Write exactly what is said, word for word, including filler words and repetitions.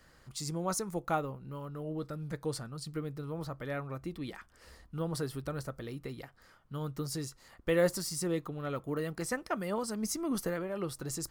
muchísimo más enfocado, no, no hubo tanta cosa, ¿no? Simplemente nos vamos a pelear un ratito y ya, nos vamos a disfrutar nuestra peleita y ya, ¿no? Entonces, pero esto sí se ve como una locura, y aunque sean cameos, a mí sí me gustaría ver a los tres